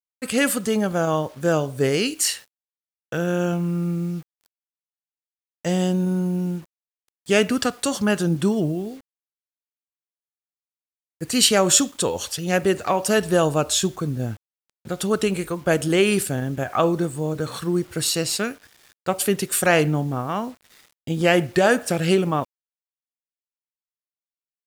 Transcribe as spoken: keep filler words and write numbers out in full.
ik heel veel dingen wel, wel weet. Um, en jij doet dat toch met een doel. Het is jouw zoektocht. En jij bent altijd wel wat zoekende. Dat hoort denk ik ook bij het leven en bij ouder worden, groeiprocessen. Dat vind ik vrij normaal. En jij duikt daar helemaal